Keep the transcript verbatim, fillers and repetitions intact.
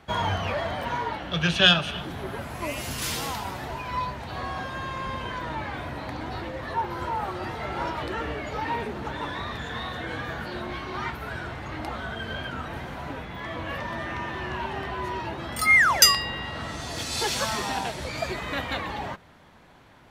of this half.